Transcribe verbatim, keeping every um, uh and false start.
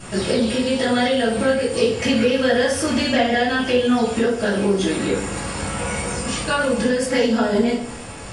એમ કે તમારે લગભગ એક થી બે વર્ષ સુધી બેડાના તેલનો ઉપયોગ કરવો જોઈએ. પુષ્કળ ઉધરસ થઈ હોય અને